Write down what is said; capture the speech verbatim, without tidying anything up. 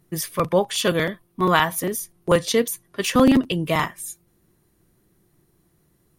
used for bulk sugar, molasses, wood chips, petroleum and gas.